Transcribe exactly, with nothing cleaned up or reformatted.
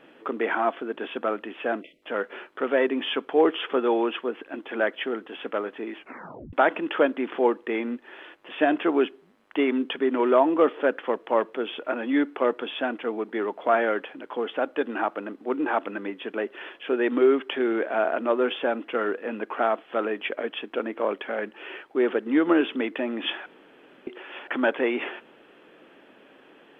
on behalf of the disability centre, providing supports for those with intellectual disabilities. Back in twenty fourteen, the centre was deemed to be no longer fit for purpose, and a new purpose centre would be required. And of course that didn't happen, it wouldn't happen immediately, so they moved to uh, another centre in the Craft Village outside Donegal town. We have had numerous meetings, committee,